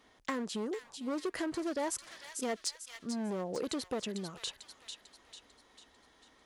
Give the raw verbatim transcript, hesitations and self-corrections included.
And you? Will you come to the desk? Yet, no, it is better not.